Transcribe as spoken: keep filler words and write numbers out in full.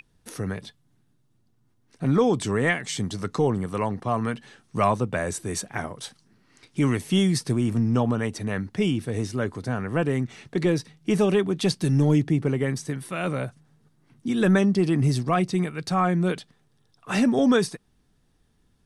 from it. And Lord's reaction to the calling of the Long Parliament rather bears this out. He refused to even nominate an M P for his local town of Reading because he thought it would just annoy people against him further. He lamented in his writing at the time that, "I am almost